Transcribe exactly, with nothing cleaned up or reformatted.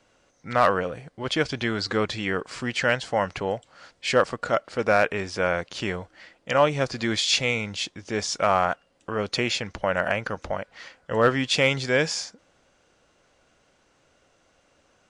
Not really. What you have to do is go to your free transform tool. The shortcut for that is uh, Q. And all you have to do is change this uh, rotation point or anchor point. And wherever you change this,